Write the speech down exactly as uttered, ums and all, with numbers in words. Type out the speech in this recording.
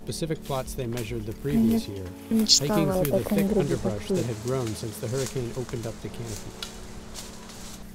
Specific plots they measured the previous year, hiking through the thick underbrush that had grown since the hurricane opened up the canopy.